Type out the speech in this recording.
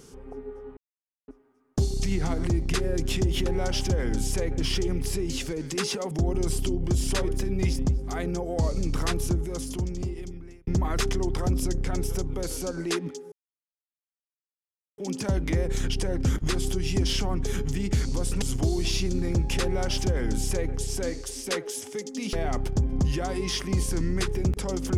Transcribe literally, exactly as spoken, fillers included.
Die heilige Kirche Lastel, Säge schämt sich für dich, auch wurdest du bis heute nicht eine Ordentranze, wirst du nie im Leben. Als Klotranze kannst du besser leben. Untergestellt wirst du hier schon wie was nutzt, wo ich in den Keller stell. Sex, Sex, Sex, fick dich herb. Ja, ich schließe mit den Teufel